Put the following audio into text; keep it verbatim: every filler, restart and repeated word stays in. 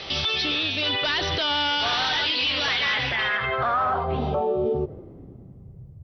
Chiefing Pastor.